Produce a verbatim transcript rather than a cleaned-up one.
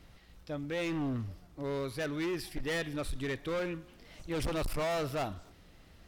também o Zé Luiz Fidelis, nosso diretor, e o Jonas Froza,